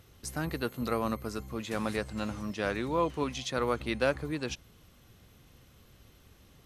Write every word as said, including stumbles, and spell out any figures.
افغانستان کې د توندروانو په ضد پوځي عملیاتو نن هم جاري وو او پوځي چارواکي ادعا کوي د